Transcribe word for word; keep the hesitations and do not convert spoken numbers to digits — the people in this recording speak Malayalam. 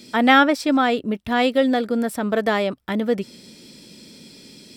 അനാവശ്യമായി മിഠായികൾ നൽകുന്ന സമ്പ്രദായം അനുവദി